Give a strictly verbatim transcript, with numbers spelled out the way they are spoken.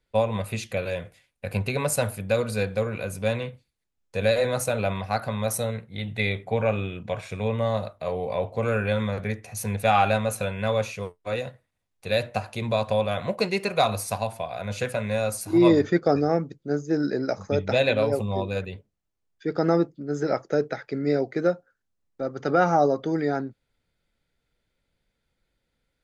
طار مفيش كلام. لكن تيجي مثلا في الدوري زي الدوري الاسباني، تلاقي مثلا لما حكم مثلا يدي كرة لبرشلونة او او كرة لريال مدريد، تحس ان فيها عليها مثلا نوى شوية، تلاقي التحكيم بقى طالع. ممكن دي ترجع للصحافة، انا شايف ان هي في الصحافة في قناة بتنزل الأخطاء بتبالغ قوي التحكيمية في وكده. المواضيع دي. في قناة بتنزل الأخطاء التحكيمية وكده، فبتابعها على طول يعني.